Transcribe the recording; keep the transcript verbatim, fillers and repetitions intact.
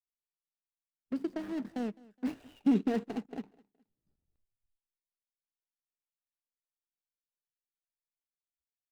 بُصّي بصراحة أنا باخاف.